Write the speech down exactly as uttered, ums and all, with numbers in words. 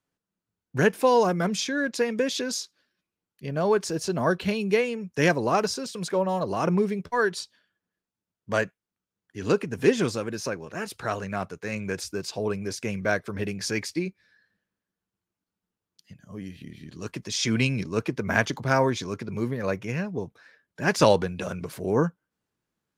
Redfall, I'm, I'm sure it's ambitious. You know, it's it's an Arcane game. They have a lot of systems going on, a lot of moving parts. But you look at the visuals of it, it's like, well, that's probably not the thing that's that's holding this game back from hitting sixty. You know, you, you, you look at the shooting, you look at the magical powers, you look at the movement, you're like, yeah, well, that's all been done before.